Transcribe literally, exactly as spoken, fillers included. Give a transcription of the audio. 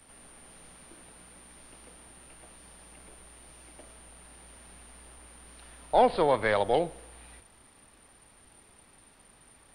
Also available